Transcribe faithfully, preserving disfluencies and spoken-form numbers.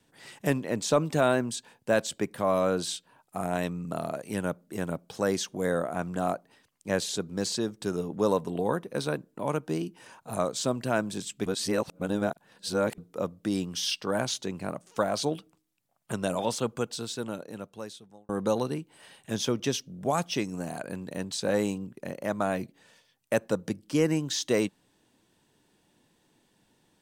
And and sometimes that's because I'm uh, in a in a place where I'm not as submissive to the will of the Lord as I ought to be. Uh, sometimes it's because of being stressed and kind of frazzled, and that also puts us in a in a place of vulnerability. And so just watching that and, and saying, am I at the beginning stage